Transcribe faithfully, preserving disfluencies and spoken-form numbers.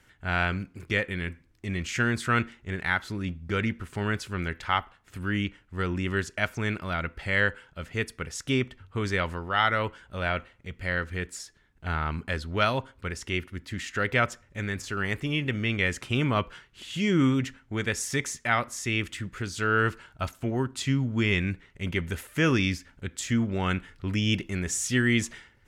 um, get an, an insurance run and an absolutely gutty performance from their top three relievers. Eflin allowed a pair of hits but escaped. Jose Alvarado allowed a pair of hits um, as well, but escaped with two strikeouts. And then Seranthony Dominguez came up huge with a six-out save to preserve a four two win and give the Phillies a two one lead in the series.